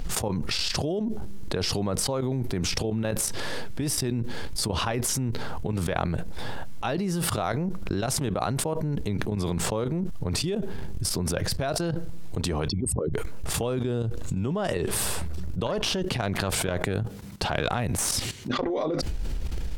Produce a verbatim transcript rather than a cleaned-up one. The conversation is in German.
vom Strom, der Stromerzeugung, dem Stromnetz bis hin zu Heizen und Wärme. All diese Fragen lassen wir beantworten in unseren Folgen und hier ist unser Experte und die heutige Folge. Folge Nummer elf. Deutsche Kernkraftwerke Teil eins. Hallo alle.